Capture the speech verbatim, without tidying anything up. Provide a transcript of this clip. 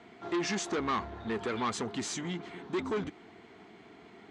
Et justement, l'intervention qui suit découle du